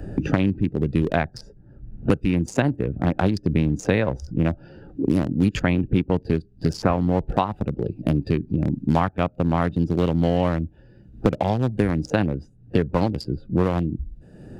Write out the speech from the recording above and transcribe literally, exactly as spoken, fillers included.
we train people to do X. But the incentive, I, I used to be in sales, you know, you know, we trained people to, to sell more profitably and to, you know, mark up the margins a little more. And but all of their incentives, their bonuses, were on